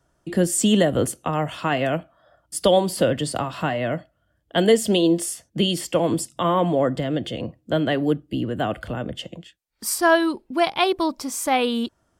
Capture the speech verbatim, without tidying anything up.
because sea levels are higher, storm surges are higher, and this means these storms are more damaging than they would be without climate change. So we're able to say